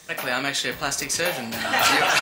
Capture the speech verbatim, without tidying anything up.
Exactly, I'm actually a plastic surgeon now.